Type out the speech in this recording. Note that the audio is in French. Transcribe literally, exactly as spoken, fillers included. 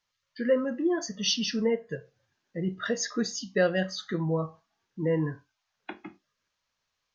Je l'aime bien, cette chichounette ; elle est presque aussi perverse que moi, naine.